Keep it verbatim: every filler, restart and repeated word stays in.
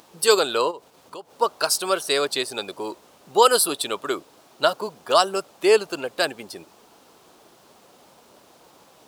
ఉద్యోగంలో గొప్ప కస్టమర్ సేవ చేసినందుకు బోనస్ వచ్చినప్పుడు నాకు గాల్లో తేలుతున్నట్టు అనిపించింది.